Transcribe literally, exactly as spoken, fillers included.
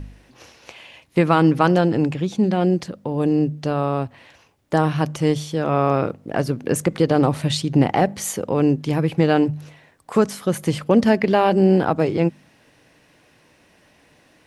Wir waren wandern in Griechenland und äh, da hatte ich, äh, also es gibt ja dann auch verschiedene Apps und die habe ich mir dann kurzfristig runtergeladen, aber irgendwie